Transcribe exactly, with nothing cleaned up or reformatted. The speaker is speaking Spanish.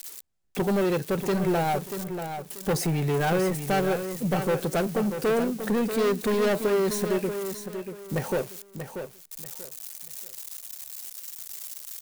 tú como director tienes la, la posibilidad de estar bajo total control, creo que tu idea puede salir mejor, mejor, mejor.